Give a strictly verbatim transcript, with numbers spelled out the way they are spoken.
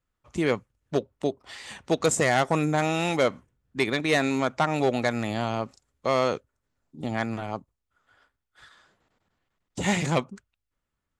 ที่แบบปลุกปลุกปลุกกระแสคนทั้งแบบเด็กนักเรียนมาตั้งวงกันเนี่ยครับก็อย่างนั้นนะครับใช่ครับ